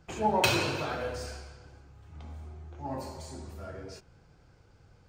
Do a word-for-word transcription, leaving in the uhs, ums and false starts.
Pour on super faggots. Pour on some super faggots.